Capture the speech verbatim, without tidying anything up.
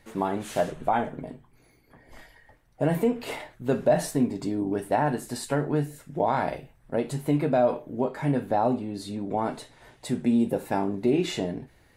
mindset environment. And I think the best thing to do with that is to start with why, right? To think about what kind of values you want to be the foundation